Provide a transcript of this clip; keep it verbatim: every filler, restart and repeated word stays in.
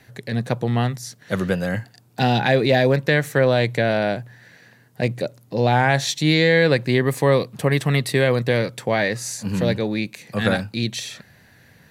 in a couple months. Ever been there? Uh, I yeah, I went there for like uh, like last year, like the year before, twenty twenty-two. I went there twice mm-hmm. for like a week okay. and each.